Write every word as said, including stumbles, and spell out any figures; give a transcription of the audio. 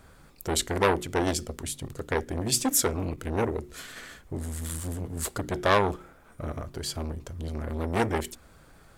То есть, когда у тебя есть, допустим, какая-то инвестиция, ну, например, вот в, в, в капитал той самой, там, не знаю, Ламеды,